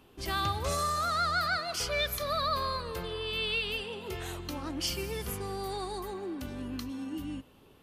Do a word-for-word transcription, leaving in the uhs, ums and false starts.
朝往事踪影，往事踪影。